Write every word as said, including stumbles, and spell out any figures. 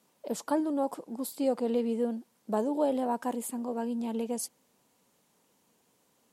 Euskaldunok guztiok elebidun, badugu ele bakar izango bagina legez?